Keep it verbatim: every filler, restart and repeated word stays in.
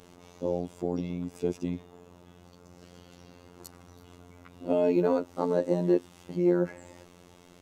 Oh, forty, fifty. Uh, you know what? I'm going to end it here.